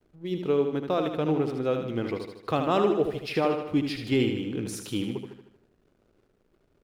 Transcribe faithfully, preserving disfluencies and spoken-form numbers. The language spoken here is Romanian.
intră Metallica, nu vreau să ne dea nimeni jos. Canalul oficial Twitch Gaming, în schimb,